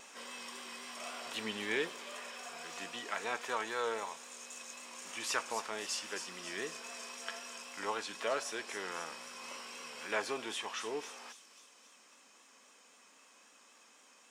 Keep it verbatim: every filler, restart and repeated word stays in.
diminuer. Le débit à l'intérieur du serpentin ici va diminuer. Le résultat, c'est que la zone de surchauffe